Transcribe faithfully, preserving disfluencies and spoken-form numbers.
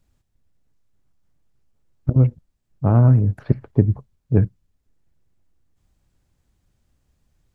A ver. Ah, ya, sí, típico. Ya.